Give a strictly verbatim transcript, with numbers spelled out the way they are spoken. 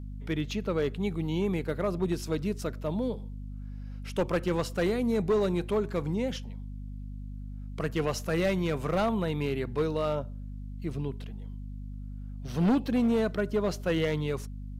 перечитывая книгу Неемии, как раз будет сводиться к тому, что противостояние было не только внешним, противостояние в равной мере было и внутренним. Внутреннее противостояние